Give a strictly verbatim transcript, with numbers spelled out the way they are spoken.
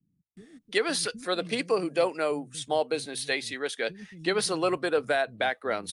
Give us, for the people who don't know small business Stacy Riska, give us a little bit of that background